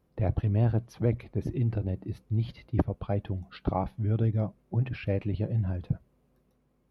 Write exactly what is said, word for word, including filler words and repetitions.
Der primäre Zweck des Internet ist nicht die Verbreitung strafwürdiger und schädlicher Inhalte.